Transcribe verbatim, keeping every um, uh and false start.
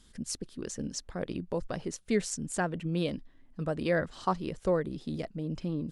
conspicuous in this party both by his fierce and savage mien and by the air of haughty authority he yet maintained.